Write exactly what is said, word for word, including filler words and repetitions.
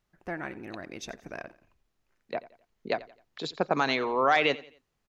They're not even going to write me a check for that. Yep. Yep. Just put the money right in